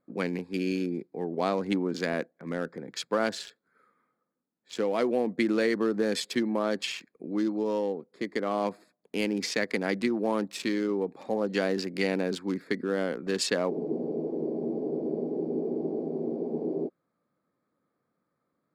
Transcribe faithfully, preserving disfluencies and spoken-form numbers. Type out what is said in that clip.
when he or while he was at American Express. So I won't belabor this too much. We will kick it off any second. I do want to apologize again as we figure out this out.